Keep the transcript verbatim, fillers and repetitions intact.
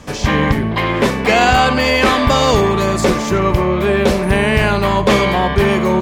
Got me on board as a shovel in hand, oh, but my big old